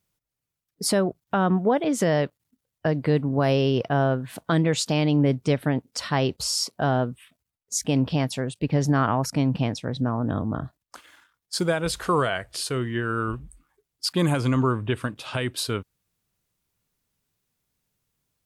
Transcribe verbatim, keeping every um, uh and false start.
So um, what is a a good way of understanding the different types of skin cancers? Because not all skin cancer is melanoma. So that is correct. So your skin has a number of different types of